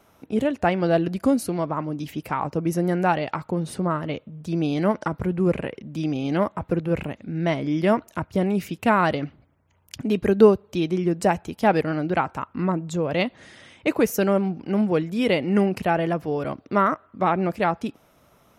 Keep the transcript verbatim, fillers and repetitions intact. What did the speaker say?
In realtà il modello di consumo va modificato, bisogna andare a consumare di meno, a produrre di meno, a produrre meglio, a pianificare dei prodotti e degli oggetti che abbiano una durata maggiore, e questo non, non vuol dire non creare lavoro, ma vanno creati